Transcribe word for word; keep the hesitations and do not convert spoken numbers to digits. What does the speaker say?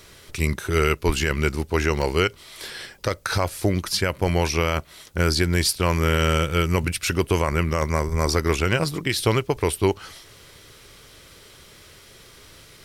parking podziemny, dwupoziomowy. Taka funkcja pomoże z jednej strony no, być przygotowanym na, na, na zagrożenia, a z drugiej strony po prostu